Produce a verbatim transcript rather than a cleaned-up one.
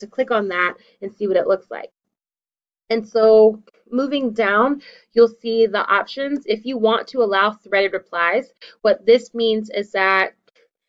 to click on that and see what it looks like. And so moving down, you'll see the options. If you want to allow threaded replies, what this means is that